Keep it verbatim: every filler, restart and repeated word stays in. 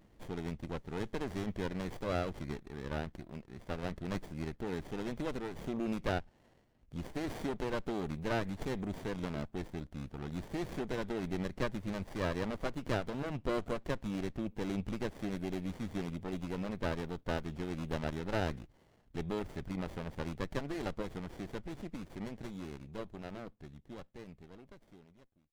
Sole ventiquattro Ore. Per esempio Ernesto Aufi, che era anche un, è stato anche un ex direttore del Sole ventiquattro Ore, sull'unità. Gli stessi operatori, Draghi c'è, Bruxelles no, questo è il titolo, gli stessi operatori dei mercati finanziari hanno faticato non poco a capire tutte le implicazioni delle decisioni di politica monetaria adottate giovedì da Mario Draghi. Le borse prima sono salite a candela, poi sono scese a precipizio, mentre ieri, dopo una notte di più attente valutazioni di acquisto